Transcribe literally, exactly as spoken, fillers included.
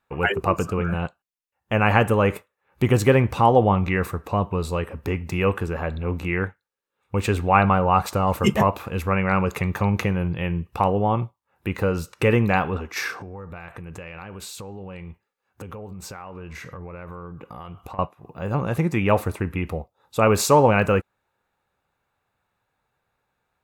with I the puppet doing that. that. And I had to like, because getting Palawan gear for Pup was like a big deal because it had no gear, which is why my lock style for yeah. Pup is running around with Kinkonkin and, and Palawan, because getting that was a chore back in the day. And I was soloing the Golden Salvage or whatever on Pup. I don't, I think it's a yell for three people. So I was soloing. I had to like,